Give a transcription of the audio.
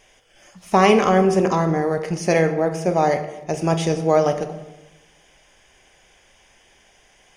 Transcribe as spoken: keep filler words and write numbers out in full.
Fine arms and armor were considered works of art as much as warlike equipment.